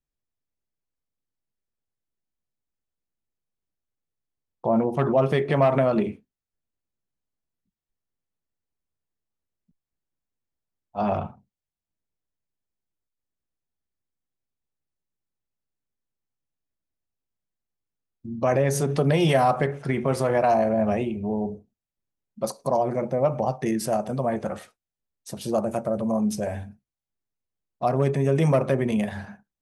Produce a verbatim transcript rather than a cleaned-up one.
कौन, वो फुटबॉल फेंक के मारने वाली? हाँ। बड़े से तो नहीं, यहाँ पे क्रीपर्स वगैरह आए हुए हैं भाई। वो बस क्रॉल करते हुए बहुत तेज से आते हैं तुम्हारी तरफ। सबसे ज्यादा खतरा तुम्हें उनसे है। और वो इतनी जल्दी मरते भी नहीं है।